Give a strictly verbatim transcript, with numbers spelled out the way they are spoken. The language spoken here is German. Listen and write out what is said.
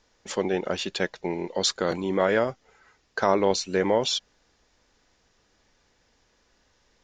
von den Architekten Oscar Niemeyer, Carlos Lemos